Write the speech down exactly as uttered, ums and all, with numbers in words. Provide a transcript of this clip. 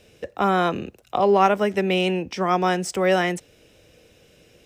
Um, a lot of like the main drama and storylines